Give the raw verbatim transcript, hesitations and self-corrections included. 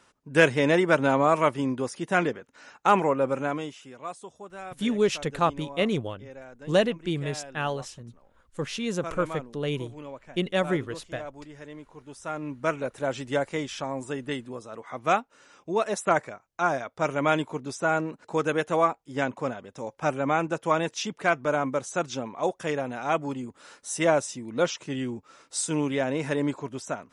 If you wish to copy anyone, let it be Miss Allison, for she is a perfect lady in every respect. و ئێستاکە ئایا پەرلەمانی کوردستان کۆ دەبێتەوە یان کۆ نابێتەوە؟ پەرلەمان دەتوانێت چی بکات بەرامبەر سەرجەم ئەو قەیرانە ئابووری و سیاسی و لەشکری و سنووریانەی هەرێمی کوردستان؟